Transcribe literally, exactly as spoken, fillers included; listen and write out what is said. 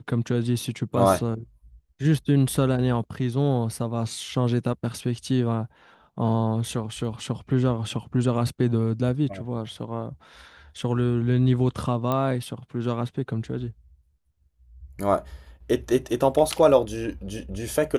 Comme tu as dit, si tu Ouais, passes euh, juste une seule année en prison, ça va changer ta perspective hein, en, sur, sur, sur plusieurs, sur plusieurs aspects de, de la vie, tu ouais. vois, sur, euh, sur le, le niveau de travail, sur plusieurs aspects, comme tu as dit. Ouais. Et et- et t'en penses quoi alors du, du, du fait que